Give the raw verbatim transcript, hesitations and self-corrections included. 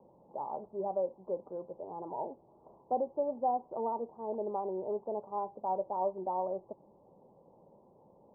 dogs. We have a good group of animals. But it saves us a lot of time and money. It was going to cost about a thousand dollars to